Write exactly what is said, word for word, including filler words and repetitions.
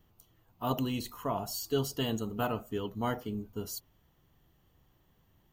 Audley's Cross still stands on the battlefield marking the spot.